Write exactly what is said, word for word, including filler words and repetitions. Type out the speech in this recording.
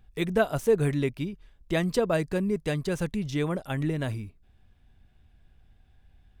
एकदा असे घडले की, त्यांच्या बायकांनी त्यांच्यासाठी जेवण आणले नाही.